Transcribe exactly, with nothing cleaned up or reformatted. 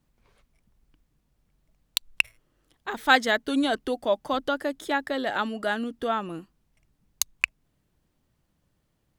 Afadzato nye to kɔkɔtɔ kekeake le Amuganutoa me.